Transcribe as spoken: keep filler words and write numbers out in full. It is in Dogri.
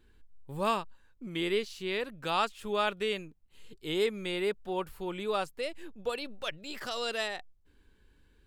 वाह्, मेरे शेयर गास छूहा 'रदे न! एह् मेरे पोर्टफोलियो आस्तै बड़ी बड्डी खबर ऐ।